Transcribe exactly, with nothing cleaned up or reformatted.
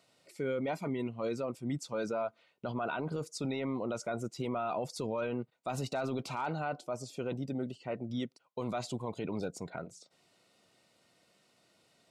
für Mehrfamilienhäuser und für Mietshäuser nochmal in Angriff zu nehmen und das ganze Thema aufzurollen, was sich da so getan hat, was es für Renditemöglichkeiten gibt und was du konkret umsetzen kannst.